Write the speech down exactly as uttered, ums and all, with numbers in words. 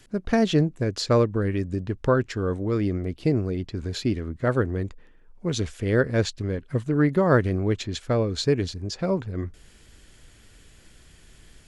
The pageant that celebrated the departure of William McKinley to the seat of government was a fair estimate of the regard in which his fellow citizens held him.